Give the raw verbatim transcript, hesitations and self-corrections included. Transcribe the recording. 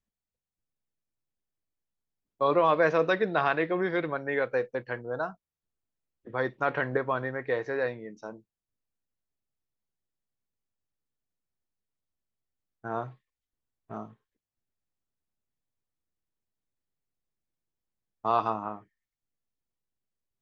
और वहां पे ऐसा होता है कि नहाने को भी फिर मन नहीं करता इतने ठंड में ना, कि भाई इतना ठंडे पानी में कैसे जाएंगे इंसान। हाँ। हाँ। हाँ। हाँ। हाँ।